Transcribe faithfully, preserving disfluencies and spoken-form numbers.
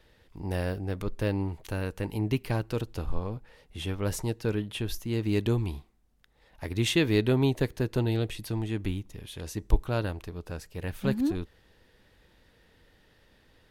ne, nebo ten, ta, ten indikátor toho, že vlastně to rodičovství je vědomí. A když je vědomí, tak to je to nejlepší, co může být. Jo? Že já si pokládám ty otázky, reflektuju. Mm-hmm.